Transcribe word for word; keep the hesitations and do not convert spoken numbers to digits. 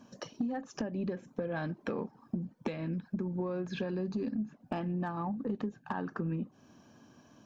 He had studied Esperanto, then the world's religions, and now it is alchemy.